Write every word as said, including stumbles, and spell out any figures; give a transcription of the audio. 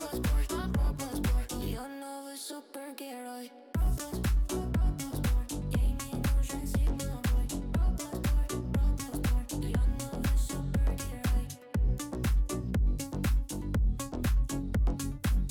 Roblox boy, Roblox boy. Я новый супергерой. Roblox, Roblox boy. Ей не нужен сигнал-бой. Roblox boy, Roblox boy. Я новый супергерой.